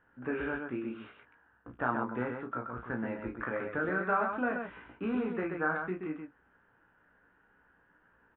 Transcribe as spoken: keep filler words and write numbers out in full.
držati ih tamo gdje su kako se ne bi kretali odatle ili da ih zaštiti